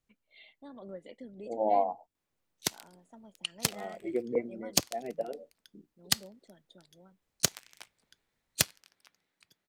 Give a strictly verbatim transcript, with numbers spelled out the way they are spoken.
Nhưng mà mọi người sẽ thường đi trong đêm. Wow. Ờ, xong rồi sáng ngày ra À, đi thì trong đêm nếu mà sáng ngày tới. đúng đúng chuẩn chuẩn luôn.